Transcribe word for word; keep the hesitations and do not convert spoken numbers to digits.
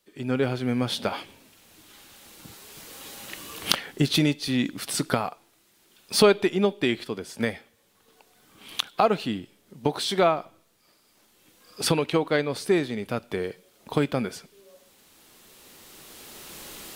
祈り始めました。いちにちふつかそうやって祈っていくとですね、ある日牧師がその教会のステージに立ってこう言ったんです。